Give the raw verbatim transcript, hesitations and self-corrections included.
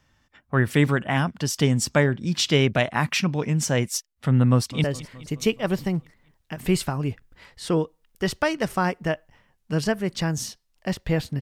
or your favorite app to stay inspired each day by actionable insights from the most... It is to take everything at face value. So despite the fact that there's every chance this person